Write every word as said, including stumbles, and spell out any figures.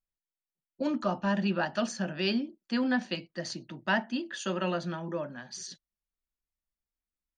Un cop ha arribat al cervell, té un efecte citopàtic sobre les neurones.